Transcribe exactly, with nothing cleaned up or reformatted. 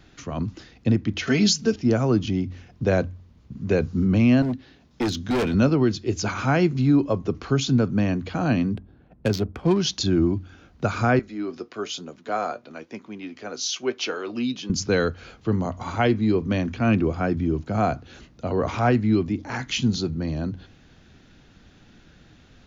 from, and it betrays the theology that that man is good. In other words, it's a high view of the person of mankind as opposed to the high view of the person of God. And I think we need to kind of switch our allegiance there from a high view of mankind to a high view of God, or a high view of the actions of man